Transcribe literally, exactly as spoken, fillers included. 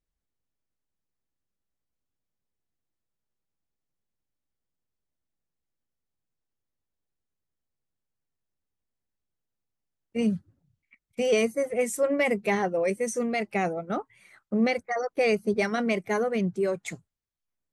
Sí. Sí, ese es, es un mercado, ese es un mercado, ¿no? Un mercado que se llama Mercado veintiocho.